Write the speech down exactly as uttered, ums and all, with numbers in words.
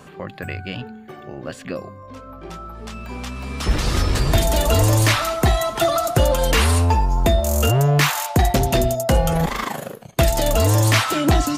for today. Okay, let's go.